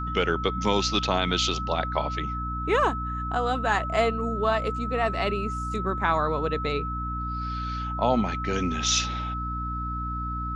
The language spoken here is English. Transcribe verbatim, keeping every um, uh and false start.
bitter, but most of the time it's just black coffee. Yeah, I love that. And what if you could have any superpower, what would it be? Oh my goodness.